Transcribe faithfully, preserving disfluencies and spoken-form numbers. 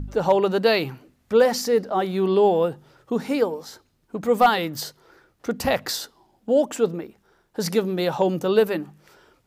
the whole of the day. Blessed are you, Lord, who heals, who provides, protects, walks with me, has given me a home to live in.